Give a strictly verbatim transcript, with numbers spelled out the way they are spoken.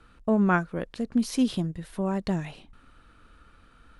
Oh, Margaret, let me see him before I die.